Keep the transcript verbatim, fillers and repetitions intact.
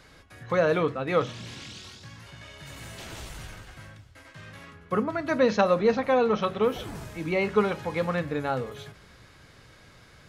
Fuera de luz, adiós. Por un momento he pensado, voy a sacar a los otros y voy a ir con los Pokémon entrenados.